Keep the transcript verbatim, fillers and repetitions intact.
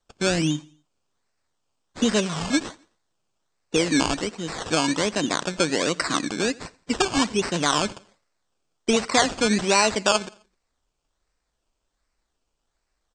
then he's alone. His magic is stronger than that of the royal candidates. You don't want to be so loud. These questions rise above